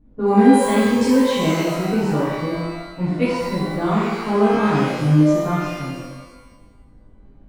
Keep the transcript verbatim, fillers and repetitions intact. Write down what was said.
The woman sank into a chair as if exhausted and fixed her dark hollow eyes on Missus Austen.